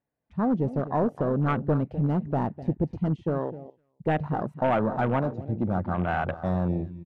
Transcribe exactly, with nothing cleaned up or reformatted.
Allergists are also not going to connect that to potential gut health. Oh, I, I wanted to piggyback on that, and